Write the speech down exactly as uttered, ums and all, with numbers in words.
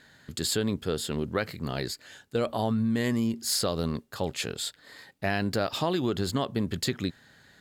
A discerning person would recognize there are many Southern cultures. And uh, Hollywood has not been particularly